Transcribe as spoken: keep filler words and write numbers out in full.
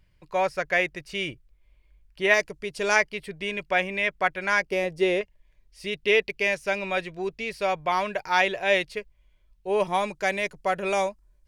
कऽ सकैत छी, किएक पिछला किछु दिन पहिने पटनाकेँ जे सीटेटकेँ सङ्ग मजबूतीसँ बाउंड आयल अछि, ओ हम कनेक पढ़लहुँ।